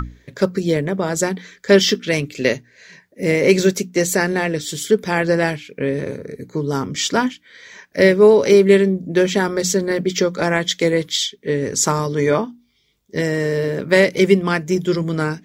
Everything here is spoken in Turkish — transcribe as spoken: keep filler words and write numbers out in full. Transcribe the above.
Kapı yerine bazen karışık renkli, e, egzotik desenlerle süslü perdeler e, kullanmışlar. E, ve o evlerin döşenmesine birçok araç gereç e, sağlıyor. E, ve evin maddi durumuna